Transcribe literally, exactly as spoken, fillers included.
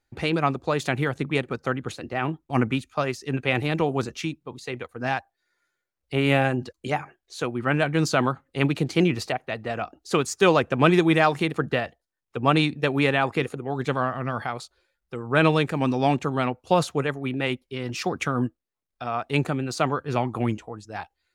payment on the place down here. I think we had to put thirty percent down on a beach place in the Panhandle. It wasn't cheap, but we saved up for that. And yeah, so we rented out during the summer and we continue to stack that debt up. So it's still like the money that we'd allocated for debt, the money that we had allocated for the mortgage of our, on our house, the rental income on the long-term rental, plus whatever we make in short-term uh, income in the summer is all going towards that.